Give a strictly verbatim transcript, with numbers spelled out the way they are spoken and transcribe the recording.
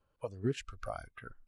or the rich proprietor.